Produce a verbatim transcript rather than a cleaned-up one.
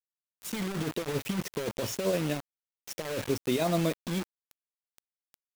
Ці люди того фінського поселення стали християнами і